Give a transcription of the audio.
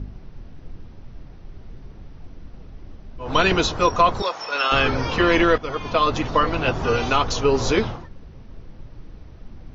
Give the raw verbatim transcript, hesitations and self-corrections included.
My name is Phil Cockclough, and I'm curator of the herpetology department at the Knoxville Zoo.